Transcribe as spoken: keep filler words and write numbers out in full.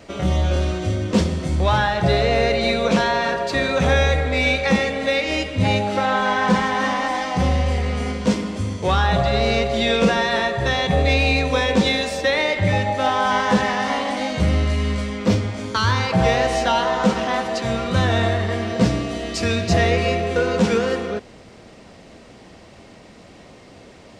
Why did you have to hurt me and make me cry? Why did you laugh at me when you said goodbye? I guess I'll have to learn to take the good with